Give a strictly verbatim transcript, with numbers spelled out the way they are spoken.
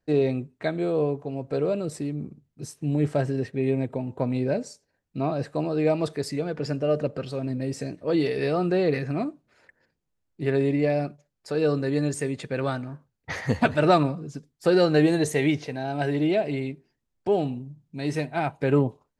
En cambio, como peruano, sí es muy fácil describirme con comidas, ¿no? Es como, digamos, que si yo me presentara a otra persona y me dicen, oye, ¿de dónde eres, no? Y yo le diría, soy de donde viene el ceviche peruano. Ah, perdón, soy de donde viene el ceviche, nada más diría, y ¡pum! Me dicen, ah, Perú.